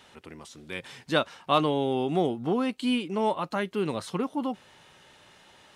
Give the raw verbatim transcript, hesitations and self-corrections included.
取りますんで、じゃあ、あのー、もう貿易の値というのがそれほど